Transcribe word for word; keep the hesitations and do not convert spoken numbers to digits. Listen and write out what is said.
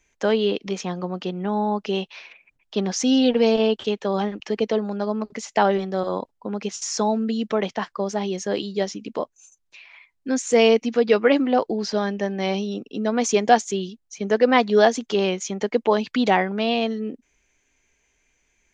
y decían como que no, que, que no sirve, que todo, el- que todo el mundo como que se estaba volviendo como que zombie por estas cosas y eso, y yo así tipo, no sé, tipo yo por ejemplo uso, ¿entendés? Y, y no me siento así, siento que me ayuda, así que siento que puedo inspirarme